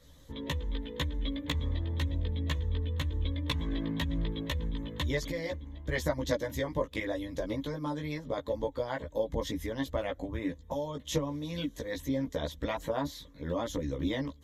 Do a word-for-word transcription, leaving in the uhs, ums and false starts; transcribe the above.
Y es que presta mucha atención porque el Ayuntamiento de Madrid va a convocar oposiciones para cubrir ocho mil trescientas plazas, lo has oído bien,